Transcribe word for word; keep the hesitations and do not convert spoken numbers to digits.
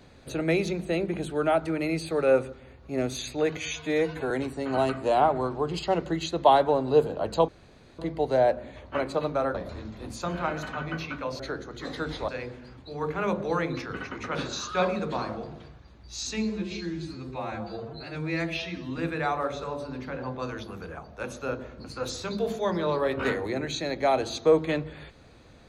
It's an amazing thing because we're not doing any sort of, you know, slick shtick or anything like that. We're, we're just trying to preach the Bible and live it. I tell people that when I tell them about our life, and, and sometimes tongue-in-cheek, I'll say, church, what's your church like? Say, well, we're kind of a boring church. We try to study the Bible, sing the truths of the Bible, and then we actually live it out ourselves and then try to help others live it out. That's the, that's the simple formula right there. We understand that God has spoken.